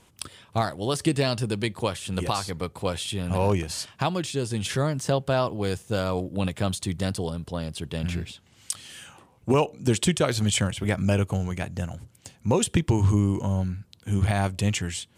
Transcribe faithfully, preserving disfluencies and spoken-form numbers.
All right, well, let's get down to the big question, the yes. pocketbook question. Oh, yes. How much does insurance help out with uh, when it comes to dental implants or dentures? Mm-hmm. Well, there's two types of insurance. We got medical and we got dental. Most people who um, who have dentures